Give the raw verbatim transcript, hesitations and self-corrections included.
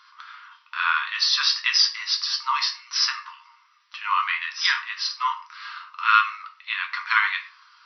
Uh, it's just it's it's just nice and simple. Do you know what I mean? It's yeah. it's not um, you know comparing it.